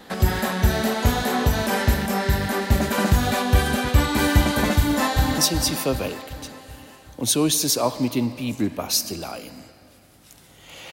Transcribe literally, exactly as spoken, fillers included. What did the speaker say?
Sind sie verwelkt. Und so ist es auch mit den Bibelbasteleien.